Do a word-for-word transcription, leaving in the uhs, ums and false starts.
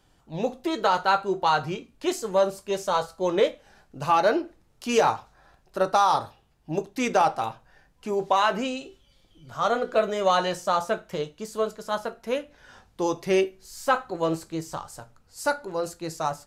मुक्तिदाता की उपाधि किस वंश के शासकों ने धारण किया? त्रतार मुक्तिदाता की उपाधि धारण करने वाले शासक थे, किस वंश के शासक थे? तो थे शक वंश के शासक। शक वंश के शासक